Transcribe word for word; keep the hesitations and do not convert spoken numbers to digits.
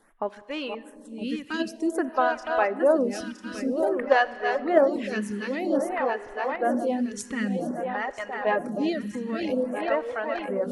Of these, these is advanced by those who know that the will has greater scope than the understanding, and that therefore it is different